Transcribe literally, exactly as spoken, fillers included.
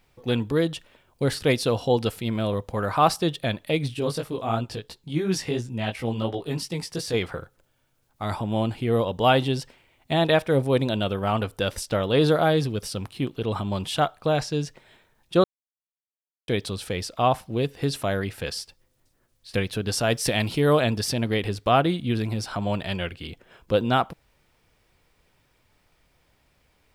Brooklyn Bridge, where Straizo holds a female reporter hostage and eggs Josefu on to t- use his natural noble instincts to save her. Our Hamon hero obliges, and after avoiding another round of Death Star laser eyes with some cute little Hamon shot glasses, Josefu Straizo's face off with his fiery fist. Straizo decides to end Hiro and disintegrate his body using his Hamon energy, but not